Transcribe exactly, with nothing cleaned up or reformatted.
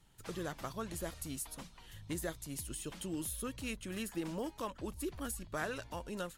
de la parole des artistes. Les artistes, surtout ceux qui utilisent les mots comme outil principal, ont une influence